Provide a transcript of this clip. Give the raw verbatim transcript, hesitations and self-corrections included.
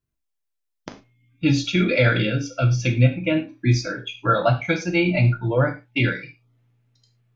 His two areas of significant research were electricity and caloric theory.